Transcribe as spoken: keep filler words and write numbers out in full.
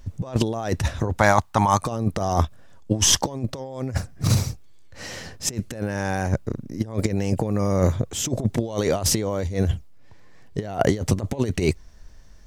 Bud Light rupeaa ottamaan kantaa uskontoon, sitten äh, johonkin niin kuin, äh, sukupuoliasioihin ja, ja tota politiikkaan.